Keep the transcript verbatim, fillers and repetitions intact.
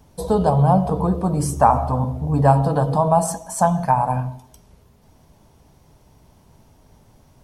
da un altro colpo di stato guidato da Thomas Sankara.